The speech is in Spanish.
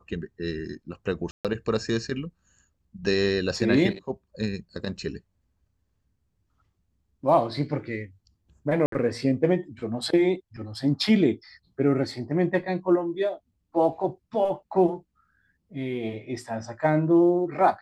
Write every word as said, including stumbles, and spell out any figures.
que, eh, los precursores, por así decirlo, de la escena hip Sí, hop eh, acá en Chile. wow, sí, porque, bueno, recientemente, yo no sé, yo no sé en Chile, pero recientemente acá en Colombia, poco, poco eh, están sacando rap.